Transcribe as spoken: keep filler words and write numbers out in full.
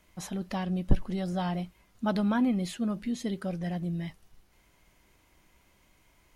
a salutarmi per curiosare, ma domani nessuno più si ricorderà di me.